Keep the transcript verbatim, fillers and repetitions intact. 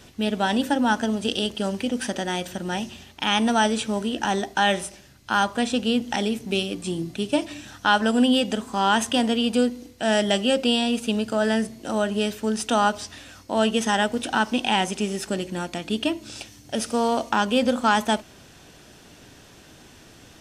मेहरबानी फरमाकर मुझे एक यौम की रुखसत अनायत फरमाएं। ऐन नवाजिश होगी अल अर्ज़, आपका शागिर्द अलिफ बे जीम। ठीक है, आप लोगों ने ये दरख्वास्त के अंदर ये जो लगे होते हैं ये सेमी कॉलन्स और ये फुल स्टॉप्स और ये सारा कुछ आपने एज इट इज़ इसको लिखना होता है। ठीक है, इसको आगे दरख्वास्त आप